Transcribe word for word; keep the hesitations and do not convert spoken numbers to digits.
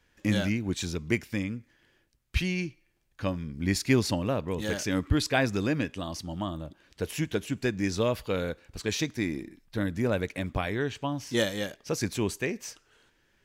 indie, yeah. which is a big thing. Puis, comme les skills sont là, bro. Yeah. Fait que c'est un peu sky's the limit là, en ce moment. Là. T'as-tu, t'as-tu peut-être des offres? Euh, parce que je sais que t'es, t'as un deal avec Empire, je pense. Yeah, yeah. Ça, c'est-tu aux States?